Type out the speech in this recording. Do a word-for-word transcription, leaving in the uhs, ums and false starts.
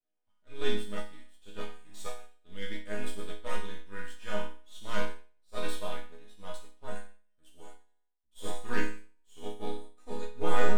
and leaves Matthews to die inside. The movie ends with a cuddly Bruce Jones smiling, satisfied that his master plan has worked. Saw three, Saw four, call it wild.